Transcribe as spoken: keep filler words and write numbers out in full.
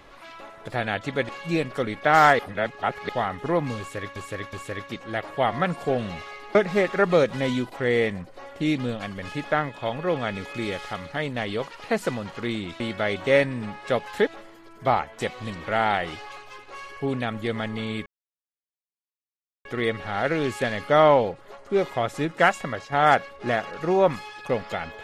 ประธานาธิบดีเยือนเกาหลีใต้และปัดความร่วมมือเศรษฐกิจเศรษฐกิจเศรษฐกิจและความมั่นคงเกิดเหตุระเบิดในยูเครนที่เมืองอันเป็นที่ตั้งของโรงงานนิวเคลียร์ทำให้นายกเทศมนตรีไบเดนจบทริปบาดเจ็บหนึ่งรายผู้นำเยอรมนีเตรียมหารือเซเนกัลเพื่อขอซื้อก๊าซธรรมชาติและร่วมโครงการ